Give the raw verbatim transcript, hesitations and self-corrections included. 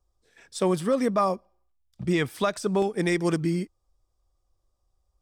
So it's really about being flexible and able to be